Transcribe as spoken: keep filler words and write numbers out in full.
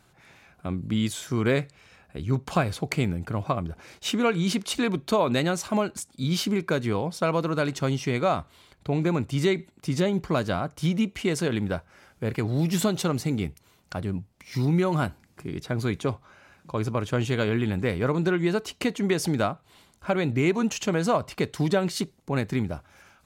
미술의 유파에 속해 있는 그런 화가입니다. 십일월 이십칠일부터 내년 삼월 이십일까지요. 살바도르 달리 전시회가 동대문 디제이, 디자인 플라자 디디피에서 열립니다. 왜 이렇게 우주선처럼 생긴 아주 유명한 그 장소 있죠. 거기서 바로 전시회가 열리는데 여러분들을 위해서 티켓 준비했습니다. 하루에 네 분 추첨해서 티켓 두 장씩 보내드립니다.